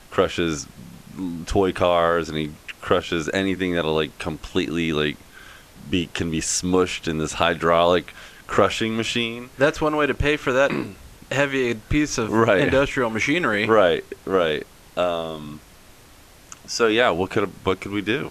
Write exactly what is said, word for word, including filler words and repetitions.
crushes toy cars, and he crushes anything that'll like completely like be can be smushed in this hydraulic crushing machine. That's one way to pay for that heavy piece of right. industrial machinery. Right, right. Um, so yeah, what could what could we do?